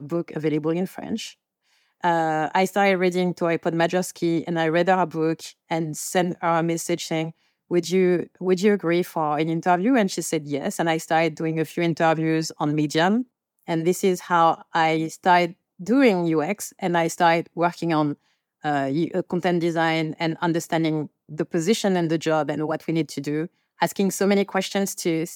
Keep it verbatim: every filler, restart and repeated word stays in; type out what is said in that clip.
book available in French. Uh, I started reading Tori Podmajewski, and I read her book and sent her a message saying, would you would you agree for an interview? And she said yes. And I started doing a few interviews on Medium. And this is how I started doing U X. And I started working on uh, content design and understanding the position and the job and what we need to do, asking so many questions to